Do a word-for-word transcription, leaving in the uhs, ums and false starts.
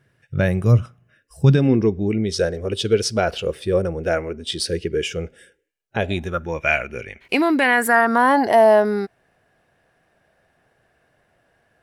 و انگار خودمون رو گول میزنیم، حالا چه برسه به اطرافیانمون در مورد چیزهایی که بهشون عقیده و باور داریم. ایمان به نظر من